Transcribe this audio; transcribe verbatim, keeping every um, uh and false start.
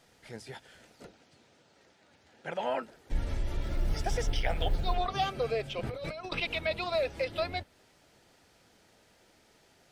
Agencia. Perdón. ¿Estás esquiando? Estoy bordeando, de hecho, pero me urge que me ayudes. Estoy metido.